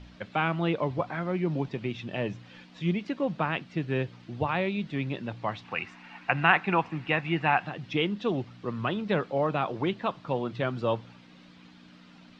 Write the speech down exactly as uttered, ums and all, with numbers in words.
your family, or whatever your motivation is. So you need to go back to the why are you doing it in the first place? And that can often give you that, that gentle reminder or that wake-up call in terms of,